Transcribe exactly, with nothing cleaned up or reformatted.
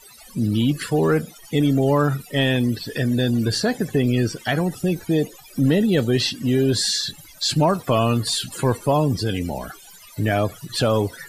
need for it anymore. And and then the second thing is, I don't think that many of us use smartphones for phones anymore. You know, so